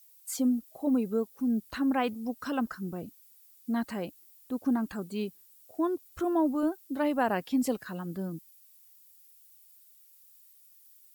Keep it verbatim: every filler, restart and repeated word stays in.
सिम खमैबो खुनथाम ride book खालामखांबाय, नाथाय दुखुनांथाव दि खनफ्रोमावबो ड्राइबारा केन्सेल खालामदों।